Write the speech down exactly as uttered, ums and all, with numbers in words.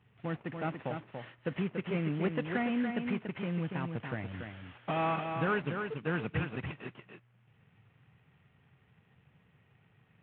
More successful. The Pizza King with the train, the Pizza King without the train. Uh, there is a, there is a Pizza King.